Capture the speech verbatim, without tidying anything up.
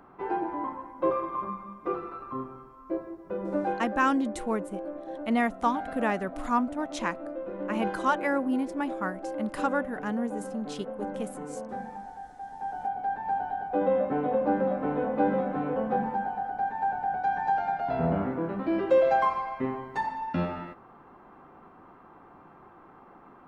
I bounded towards it, and ere thought could either prompt or check, I had caught Arowhena to my heart and covered her unresisting cheek with kisses.